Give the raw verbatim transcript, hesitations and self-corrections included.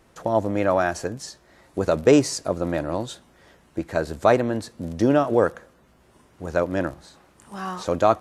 twelve amino acids with a base of the minerals, because vitamins do not work without minerals. Wow. So Doctor